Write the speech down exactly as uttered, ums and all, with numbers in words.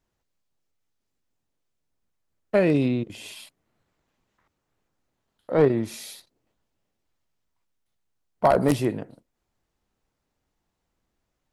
Eis, eis, pá, imagina,